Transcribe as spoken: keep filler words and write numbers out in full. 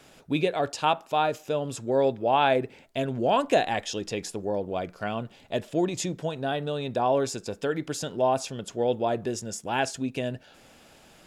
We get our top five films worldwide, and Wonka actually takes the worldwide crown at forty-two point nine million dollars. It's a thirty percent loss from its worldwide business last weekend.